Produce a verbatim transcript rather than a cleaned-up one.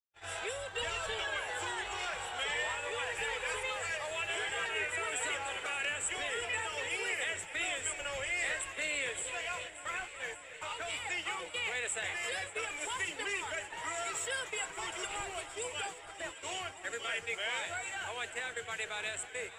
You do too much, man. By the way, hey, that's what I want everybody to know something about S P. S P is, S P is. Wait a second. You should be a part of what you don't. Everybody be quiet. I want to tell everybody about S P.